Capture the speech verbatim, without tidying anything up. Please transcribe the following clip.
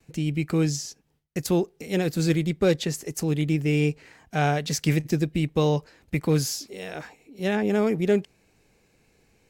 because it's all, you know, it was already purchased. It's already there. Uh, just give it to the people because, yeah, yeah, you know, we don't